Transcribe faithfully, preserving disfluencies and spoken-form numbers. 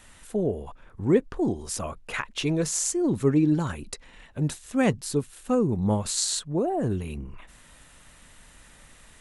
Four ripples are catching a silvery light, and threads of foam are swirling.